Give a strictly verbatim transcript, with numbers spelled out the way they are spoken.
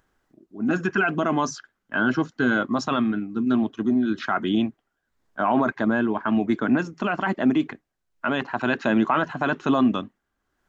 والناس دي طلعت بره مصر. يعني انا شفت مثلا من ضمن المطربين الشعبيين عمر كمال وحمو بيكا، الناس دي طلعت راحت امريكا، عملت حفلات في امريكا وعملت حفلات في لندن.